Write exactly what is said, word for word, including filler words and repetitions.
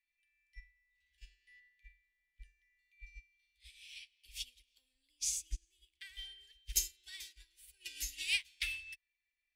If you'd only see me, I would prove my love for you. Yeah.